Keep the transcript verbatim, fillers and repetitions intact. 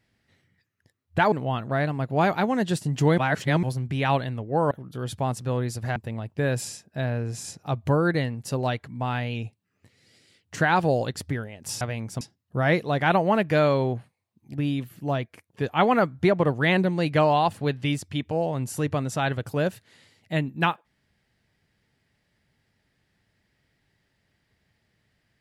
That wouldn't want, right? I'm like, well, I, I want to just enjoy my animals and be out in the world. The responsibilities of having something like this as a burden to like my travel experience, having some, right? Like, I don't want to go leave like, the, I want to be able to randomly go off with these people and sleep on the side of a cliff and not